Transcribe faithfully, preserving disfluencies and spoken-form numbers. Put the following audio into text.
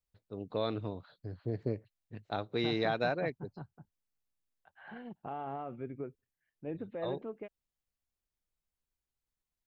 तुम कौन हो? आपको ये याद आ रहा है कुछ? हाँ हाँ बिल्कुल। नहीं तो पहले बताओ। तो क्या,